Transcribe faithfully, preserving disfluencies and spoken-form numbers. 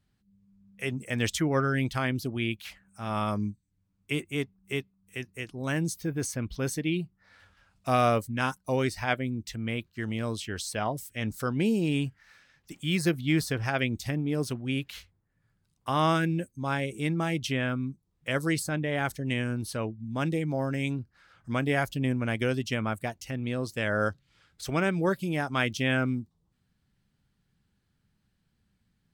and, and there's two ordering times a week. Um, it, it, it, it, it lends to the simplicity of not always having to make your meals yourself. And for me, the ease of use of having ten meals a week on my, in my gym every Sunday afternoon. So Monday morning or Monday afternoon, when I go to the gym, I've got ten meals there. So when I'm working at my gym,